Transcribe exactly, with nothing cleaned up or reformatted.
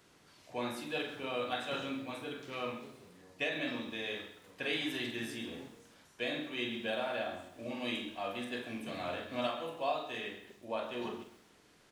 Consider că, în același rând, consider că termenul de treizeci de zile pentru eliberarea unui aviz de funcționare, în raport cu alte U A T-uri